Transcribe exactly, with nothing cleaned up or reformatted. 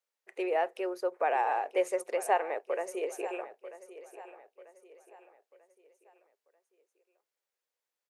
actividad que uso para desestresarme, por así decirlo.